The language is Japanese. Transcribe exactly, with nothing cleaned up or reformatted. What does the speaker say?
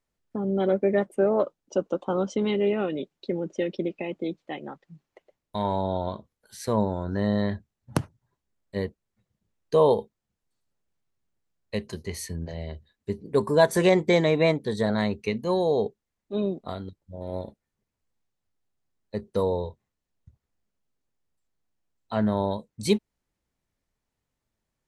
そんなろくがつをちょっと楽しめるように気持ちを切り替えていきたいなと思って。ああ、そうね。えっと、えっとですね。べろくがつ限定のイベントじゃないけど、うん、あの、えっと、あの、ジッ